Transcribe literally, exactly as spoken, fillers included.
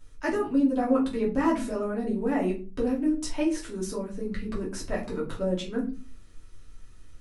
I don't mean that I want to be a bad fellow in any way, but I've no taste for the sort of thing people expect of a clergyman.